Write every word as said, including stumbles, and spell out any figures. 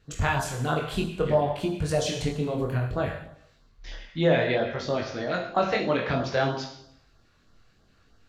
passer, not a keep the ball, keep possession, taking over kind of player. Yeah, yeah, precisely. I, I think what it comes down to